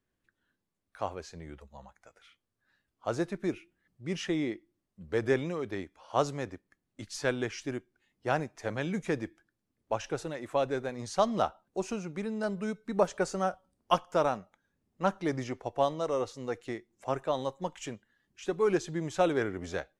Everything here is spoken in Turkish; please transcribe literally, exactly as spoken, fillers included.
kahvesini yudumlamaktadır. Hazreti Pir bir şeyi bedelini ödeyip, hazmedip, içselleştirip, yani temellük edip başkasına ifade eden insanla o sözü birinden duyup bir başkasına aktaran nakledici papağanlar arasındaki farkı anlatmak için işte böylesi bir misal verir bize.